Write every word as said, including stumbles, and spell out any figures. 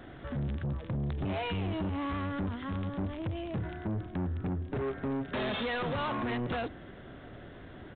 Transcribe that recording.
If you want me to